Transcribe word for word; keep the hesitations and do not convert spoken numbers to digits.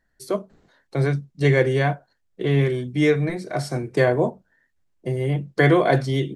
¿Listo? Entonces llegaría el viernes a Santiago, eh, pero allí